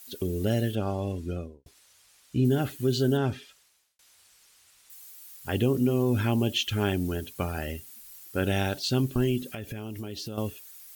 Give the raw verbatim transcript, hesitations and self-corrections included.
let it all go. Enough was enough. I don't know how much time went by, but at some point I found myself